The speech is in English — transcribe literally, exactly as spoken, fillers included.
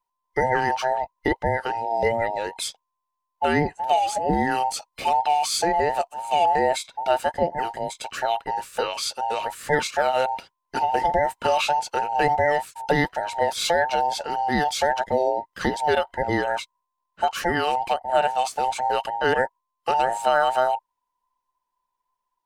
Luigi, the Mario likes. All these words can be some of the most difficult riddles to trap in the face in their first round. A number of patients and a number of doctors, both surgeons and non-surgical, cosmetic providers, who try and get rid of those things from getting better, and they're very, very